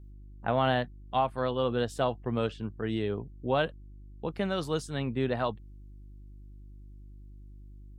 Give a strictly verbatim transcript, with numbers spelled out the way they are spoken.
I want to offer a little bit of self-promotion for you. What what can those listening do to help